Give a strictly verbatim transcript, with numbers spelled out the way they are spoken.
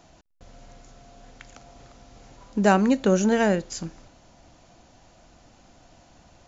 да мне тоже нравится